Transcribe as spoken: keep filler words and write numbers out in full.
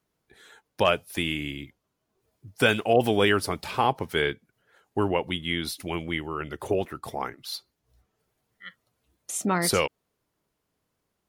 but the then all the layers on top of it were what we used when we were in the colder climes. Smart. So